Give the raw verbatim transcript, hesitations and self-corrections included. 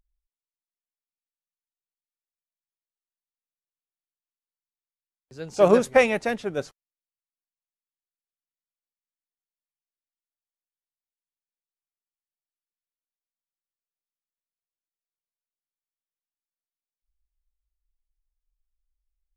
So who's paying attention to this?